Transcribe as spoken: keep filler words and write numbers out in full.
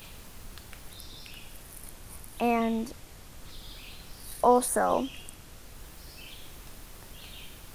And also,